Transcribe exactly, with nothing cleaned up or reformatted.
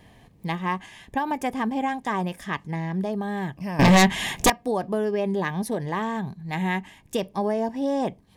นะคะเพราะมันจะทำให้ร่างกายในขาดน้ำได้มากนะคะจะปวดบริเวณหลังส่วนล่างนะคะเจ็บอวัยวะเพศ